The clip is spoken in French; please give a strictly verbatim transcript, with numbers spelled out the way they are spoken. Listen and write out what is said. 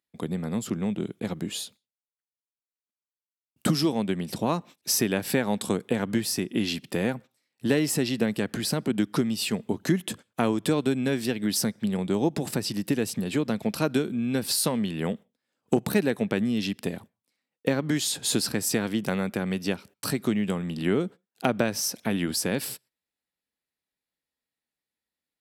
qu'on connaît maintenant sous le nom de Airbus. Toujours en deux mille trois, c'est l'affaire entre Airbus et Egyptair. Là, il s'agit d'un cas plus simple de commission occulte à hauteur de neuf virgule cinq millions d'euros pour faciliter la signature d'un contrat de neuf cents millions auprès de la compagnie Egyptair. Airbus se serait servi d'un intermédiaire très connu dans le milieu, Abbas Al Youssef.